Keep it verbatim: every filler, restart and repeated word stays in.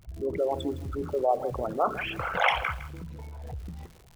Donc l'aventure se trouve prévoir après quand elle marche.